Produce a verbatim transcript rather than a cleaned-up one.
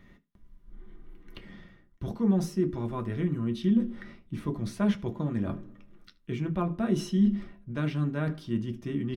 Pour commencer, pour avoir des réunions utiles, il faut qu'on sache pourquoi on est là. Et je ne parle pas ici d'agenda qui est dicté uniquement